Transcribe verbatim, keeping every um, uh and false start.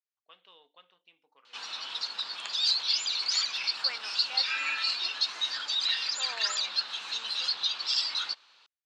¿Cuánto, cuánto tiempo corrió? Bueno, que al principio